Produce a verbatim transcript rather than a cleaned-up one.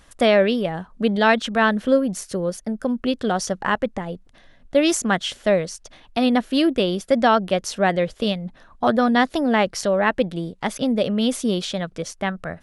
diarrhea with large brown fluid stools and complete loss of appetite. There is much thirst, and in a few days the dog gets rather thin, although nothing like so rapidly as in the emaciation of distemper.